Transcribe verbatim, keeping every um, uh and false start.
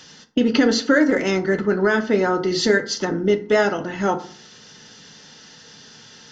He becomes further angered when Raphael deserts them mid-battle to help